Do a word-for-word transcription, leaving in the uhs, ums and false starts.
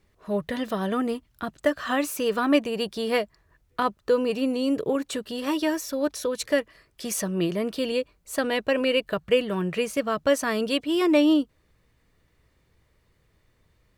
Hotel वालों ने अब तक हर सेवा में देरी की है। अब तो मेरी नींद उड़ चुकी है यह सोच सोचकर कि सम्मेलन के लिए समय पर मेरे कपड़े लॉन्ड्री से वापस आएंगे भी या नहीं।